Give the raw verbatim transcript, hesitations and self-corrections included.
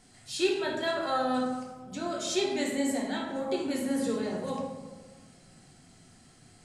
ship मतलब जो ship business है ना, पोर्टिंग बिजनेस जो है वो